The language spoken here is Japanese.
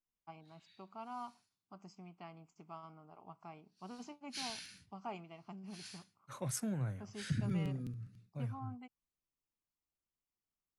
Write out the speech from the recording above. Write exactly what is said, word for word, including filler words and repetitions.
たいな人から、私みたいに一番なんだろう、若い、私が一番若いみたいな感じなんですよ。あ、そうなんや。年下うで、ん。はいはい。基本的